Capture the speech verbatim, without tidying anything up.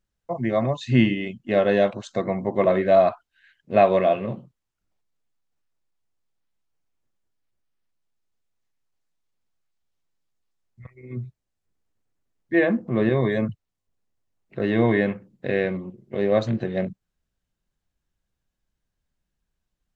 digamos, y, y ahora ya pues toca un poco la vida laboral, ¿no? Mm, Bien, lo llevo bien, lo llevo bien, eh, lo llevo bastante bien.